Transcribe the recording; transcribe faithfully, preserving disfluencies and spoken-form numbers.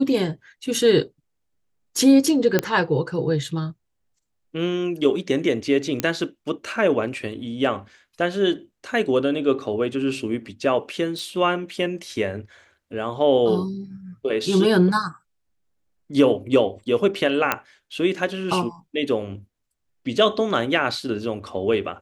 点就是接近这个泰国口味是吗？嗯，有一点点接近，但是不太完全一样。但是泰国的那个口味就是属于比较偏酸偏甜，然哦，后对有没是有辣？有有也会偏辣，所以它就是属于哦那种比较东南亚式的这种口味吧。